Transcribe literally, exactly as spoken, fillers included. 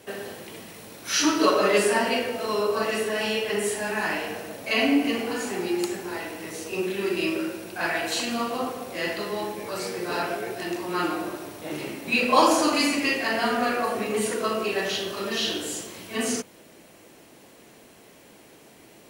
Shuto Orizai and Sarai, and in other municipalities, including Arachinovo, Tetovo, Kostivar, and Komanovo. We also visited a number of municipal election commissions in